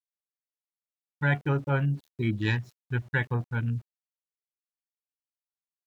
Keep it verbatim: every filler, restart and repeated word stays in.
Freckleton stages the Freckleton